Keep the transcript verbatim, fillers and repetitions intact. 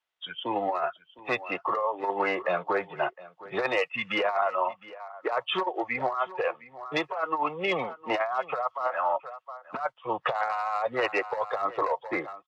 susu a tete kro we encourage na ye na tibia no ya chiro obi ho asem nipa no nim ni ya trafa no na tuka ni the council of state